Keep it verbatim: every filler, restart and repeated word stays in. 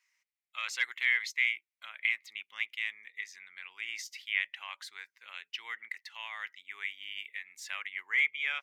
Uh, Secretary of State uh, Antony Blinken is in the Middle East. He had talks with uh, Jordan, Qatar, the U A E, and Saudi Arabia.